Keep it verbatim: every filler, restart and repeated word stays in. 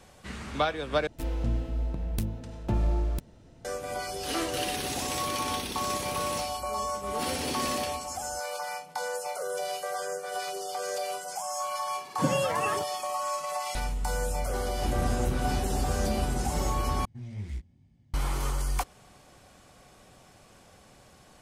Varios, varios.